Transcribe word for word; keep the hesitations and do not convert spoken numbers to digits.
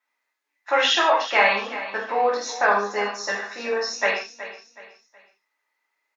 For a short game, the board is folded so fewer spaces.